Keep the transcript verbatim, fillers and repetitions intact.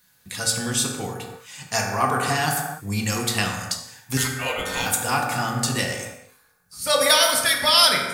Customer support. At Robert Half, we know talent. Visit robert half dot com today. So the Iowa State Bonnies